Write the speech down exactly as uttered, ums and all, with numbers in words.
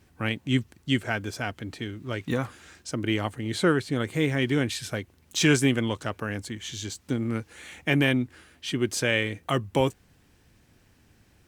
right? You've you've had this happen too, like yeah. somebody offering you service, and you're like, hey, how you doing? She's like, she doesn't even look up or answer you. She's just, and then she would say, are both